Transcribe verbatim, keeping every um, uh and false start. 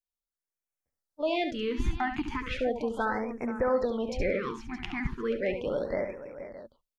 Land use, architectural design, and building materials were carefully regulated.